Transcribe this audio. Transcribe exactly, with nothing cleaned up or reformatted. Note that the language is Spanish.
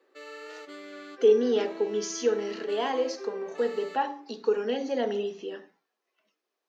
Tenía comisiones reales como juez de paz y coronel de la milicia.